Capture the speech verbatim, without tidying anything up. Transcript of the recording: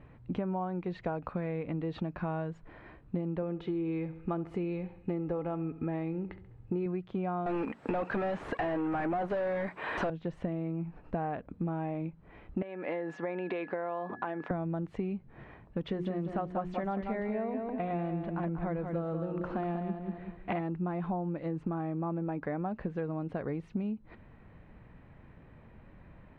Gemong Gishgakwe Indigenous Cause, Nindonji Munsi, Nindodam Mang, Ni Wikiong Nokomis, and my mother. So I was just saying that my name is Rainy Day Girl. I'm from Munsi, which is in southwestern Ontario, and I'm part of the Loon clan, and my home is my mom and my grandma because they're the ones that raised me.